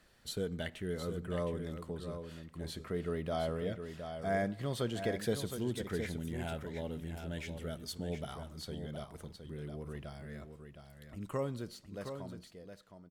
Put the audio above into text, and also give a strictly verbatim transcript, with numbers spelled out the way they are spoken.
certain bacteria certain overgrow bacteria and then cause a you know, secretory diarrhea. diarrhea. And you can also just get excessive fluid secretion when you have a lot of inflammation throughout the small bowel, and so you end up with a really watery diarrhea. In Crohn's, it's less common to get.